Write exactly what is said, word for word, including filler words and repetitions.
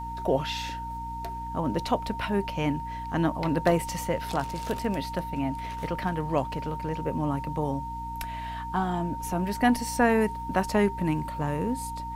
squash. I want the top to poke in and I want the base to sit flat. If you put too much stuffing in, it'll kind of rock, it'll look a little bit more like a ball. Um, so I'm just going to sew that opening closed.